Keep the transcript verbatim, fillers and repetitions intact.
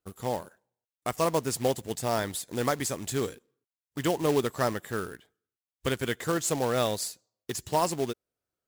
her car. I've thought about this multiple times, and there might be something to it. We don't know where the crime occurred, but if it occurred somewhere else, it's plausible that